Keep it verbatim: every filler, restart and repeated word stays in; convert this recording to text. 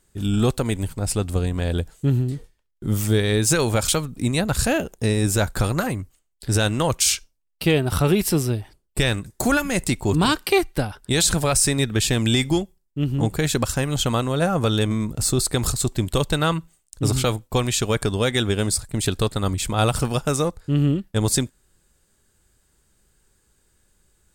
לא תמיד נכנס לדברים האלה. וזהו, ועכשיו עניין אחר, זה הקרניים, זה הנוטש. כן, החריץ הזה. כן, כולם העתיקו אותו. מה הקטע? יש חברה סינית בשם ליגו, אוקיי, שבחיים לא שמענו עליה, אבל הם עשו הסכם חסות עם טוטנהאם, אז עכשיו כל מי שרואה כדורגל ויראה משחקים של טוטנהאם ישמע על החברה הזאת, הם עושים